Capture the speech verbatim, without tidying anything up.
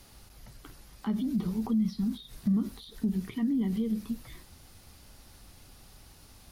Avide de reconnaissance, Motz veut clamer la vérité.